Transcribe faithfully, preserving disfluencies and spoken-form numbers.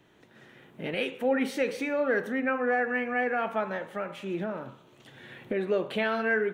And eight forty-six, see those are three numbers I rang right off on that front sheet, huh? Here's a little calendar.